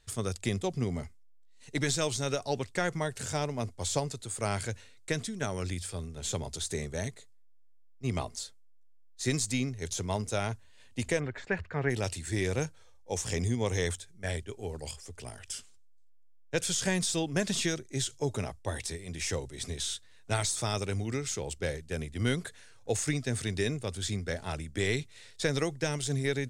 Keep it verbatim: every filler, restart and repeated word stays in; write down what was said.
van dat kind opnoemen. Ik ben zelfs naar de Albert Kuipmarkt gegaan om aan passanten te vragen... kent u nou een lied van Samantha Steenwijk? Niemand. Sindsdien heeft Samantha, die kennelijk slecht kan relativeren... of geen humor heeft, mij de oorlog verklaard. Het verschijnsel manager is ook een aparte in de showbusiness. Naast vader en moeder, zoals bij Danny de Munk... of vriend en vriendin, wat we zien bij Ali B... zijn er ook dames en heren